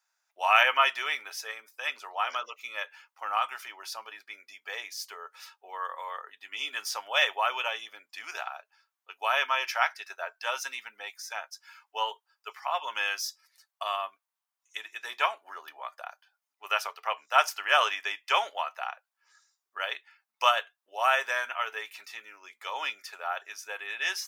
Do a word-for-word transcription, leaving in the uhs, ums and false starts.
Why am I doing the same things? Or why am I looking at pornography where somebody's being debased or, or, or demeaned in some way? Why would I even do that? Like, why am I attracted to that? Doesn't even make sense. Well, the problem is um, it, it, they don't really want that. Well, that's not the problem. That's the reality. They don't want that, right? But why then are they continually going to that is that it is